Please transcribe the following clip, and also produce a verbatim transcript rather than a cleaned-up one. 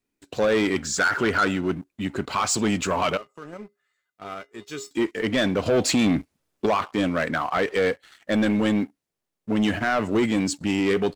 play exactly how you would you could possibly draw it up for him. Uh, it just it, again the whole team locked in right now. I uh, and then when when you have Wiggins be able